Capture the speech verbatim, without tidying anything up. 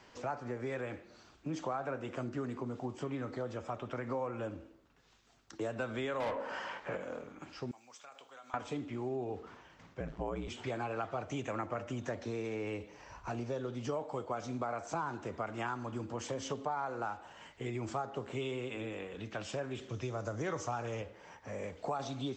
Tra l'altro di avere in squadra dei campioni come Cuzzolino, che oggi ha fatto tre gol e ha davvero eh, insomma, mostrato quella marcia in più per poi spianare la partita, una partita che a livello di gioco è quasi imbarazzante. Parliamo di un possesso palla e di un fatto che eh, l'Italservice poteva davvero fare eh, quasi dieci